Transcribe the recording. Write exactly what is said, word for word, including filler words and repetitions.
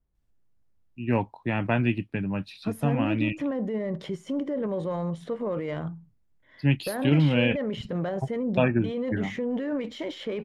Yok yani ben de gitmedim Ha açıkçası ama sen de hani gitmedin. Kesin gidelim o zaman Mustafa oraya. gitmek Ben de istiyorum şey ve demiştim. Ben çok senin saygı gittiğini duyuyor. düşündüğüm için şey